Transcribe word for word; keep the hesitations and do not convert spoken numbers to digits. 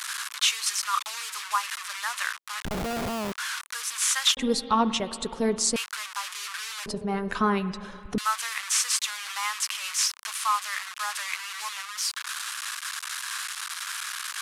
chooses not only the wife of another, but those incestuous objects declared sacred by the agreement of mankind, the mother and sister in the man's case, the father and brother in the woman's.